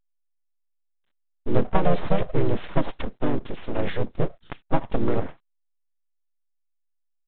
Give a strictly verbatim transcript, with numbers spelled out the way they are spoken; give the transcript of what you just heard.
Ne pas laisser une fresque peinte sur la jetée porte malheur.